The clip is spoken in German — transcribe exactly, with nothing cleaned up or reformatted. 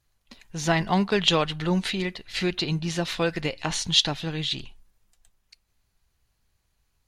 Sein Onkel George Bloomfield führte in dieser Folge der ersten Staffel Regie.